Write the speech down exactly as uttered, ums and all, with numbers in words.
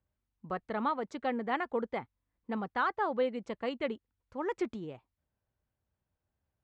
பத்திரமா வச்சுக்கன்னு தானே கொடுத்தேன். நம்ம தாத்தா உபயோகிச்ச கைத்தடி, தொலைச்சிட்டியே.